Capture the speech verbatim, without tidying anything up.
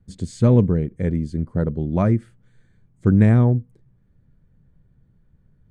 to celebrate Eddie's incredible life. For now,